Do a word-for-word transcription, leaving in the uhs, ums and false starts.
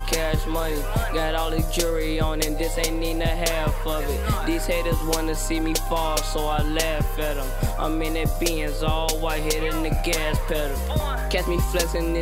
Cash money, got all this jewelry on, and this ain't even a half of it. These haters wanna see me fall, so I laugh at them. I'm in that Benz, all white, hitting the gas pedal. Catch me flexing this